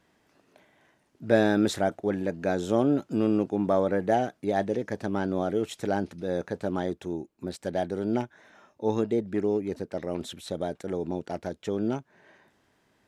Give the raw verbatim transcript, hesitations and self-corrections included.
በምስራቅ ወለጋ ዞን ኑኑቁምባ ወረዳ የአደሬ ከተማ ነዋሪዎች ትላንት በከተማይቱ መስተዳድርና ኦህዴድ ቢሮ የተጠራውን ስብሰባ ጥለው መውጣታቸውና